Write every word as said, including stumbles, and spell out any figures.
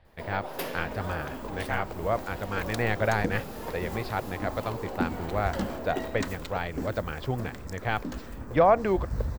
นะครับอาจจะมานะครับหรือว่าอาจจะมาแน่ๆก็ได้นะแต่ยังไม่ชัดนะครับก็ต้องติดตามดูว่าจะเป็นอย่างไรหรือว่าจะมาช่วงไหนนะครับย้อนดู